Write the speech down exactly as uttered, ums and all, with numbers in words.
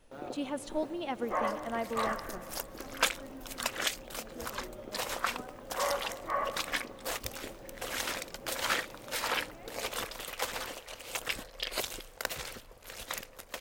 She has told me everything, and I believe her.